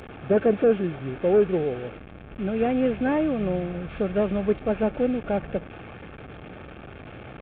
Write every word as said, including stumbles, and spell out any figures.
До конца жизни, того и другого. Ну, я не знаю, ну, что должно быть по закону как-то.